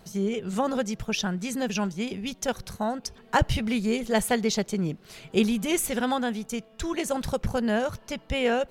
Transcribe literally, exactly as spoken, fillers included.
vendredi prochain, dix-neuf janvier, huit heures trente, à Publier, la salle des Châtaigniers. Et l'idée, c'est vraiment d'inviter tous les entrepreneurs, T P E,